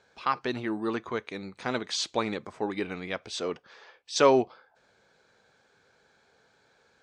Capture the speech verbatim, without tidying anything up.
pop in here really quick and kind of explain it before we get into the episode. So,